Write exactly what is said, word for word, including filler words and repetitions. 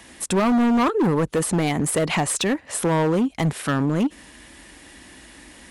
Dwell no longer with this man, said Hester, slowly and firmly.